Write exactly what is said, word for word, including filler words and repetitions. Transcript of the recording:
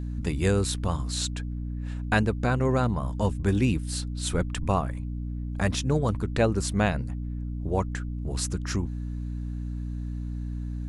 The years passed, and the panorama of beliefs swept by, and no one could tell this man what was the truth.